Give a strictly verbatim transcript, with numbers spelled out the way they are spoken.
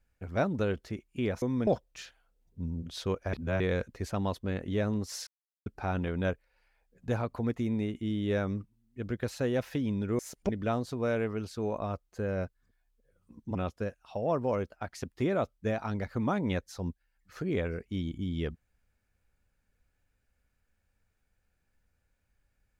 vänder till e-sport så är det tillsammans med Jens här nu när det har kommit in i, i jag brukar säga finrum. Ibland så är det väl så att man att det har varit accepterat det engagemanget som sker i, i